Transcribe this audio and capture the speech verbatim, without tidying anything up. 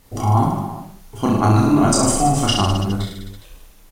Paar von anderen als Affront verstanden wird.